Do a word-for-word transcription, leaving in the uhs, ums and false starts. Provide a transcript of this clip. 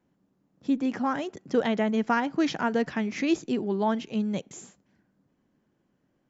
he declined to identify which other countries it would launch in next